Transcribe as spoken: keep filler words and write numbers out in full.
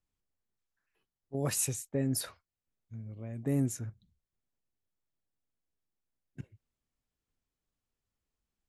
Uy, es denso, es re denso.